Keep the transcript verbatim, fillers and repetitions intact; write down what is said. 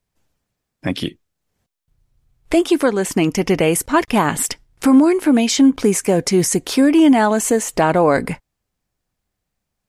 Thank you. Thank you for listening to today's podcast. For more information, please go to security analysis dot org.